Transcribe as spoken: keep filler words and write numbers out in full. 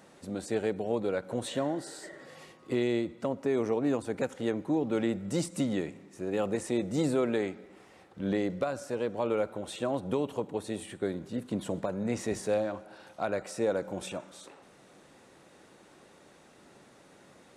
cérébraux de la conscience et tenter aujourd'hui dans ce quatrième cours de les distiller, c'est-à-dire d'essayer d'isoler les bases cérébrales de la conscience d'autres processus cognitifs qui ne sont pas nécessaires à l'accès à la conscience.